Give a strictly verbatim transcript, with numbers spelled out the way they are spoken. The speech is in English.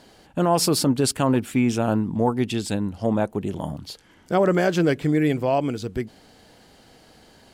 and also some discounted fees on mortgages and home equity loans. I would imagine that community involvement is a big